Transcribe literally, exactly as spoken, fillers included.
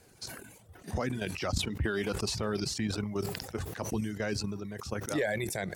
quite an adjustment period at the start of the season with a couple new guys into the mix like that. Yeah, anytime